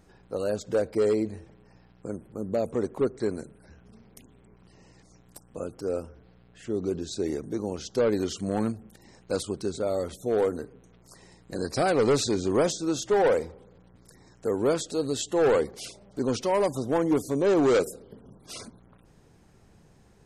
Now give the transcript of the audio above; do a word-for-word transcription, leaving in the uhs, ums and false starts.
The last decade went, went by pretty quick, didn't it? But uh, sure good to see you. We're going to study this morning. That's what this hour is for, isn't it? And the title of this is The Rest of the Story. The Rest of the Story. We're going to start off with one you're familiar with.